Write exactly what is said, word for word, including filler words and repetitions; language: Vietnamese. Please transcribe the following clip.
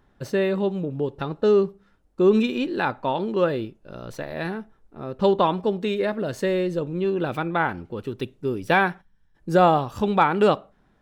C hôm mùng một tháng tư cứ nghĩ là có người uh, sẽ uh, thâu tóm công ty ép lờ xê giống như là văn bản của chủ tịch gửi ra. Giờ không bán được